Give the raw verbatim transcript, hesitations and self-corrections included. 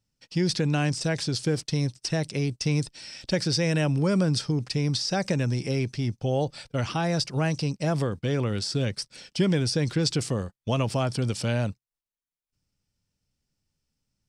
Houston ninth, Texas fifteenth, Tech eighteenth. Texas A and M women's hoop team second in the A P poll, their highest ranking ever. Baylor is sixth. Jimmy to Saint Christopher, one oh five through the Fan.